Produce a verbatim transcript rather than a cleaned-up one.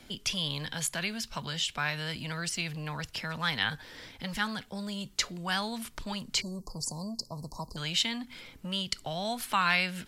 eighteen, a study was published by the University of North Carolina and found that only twelve point two percent of the population meet all five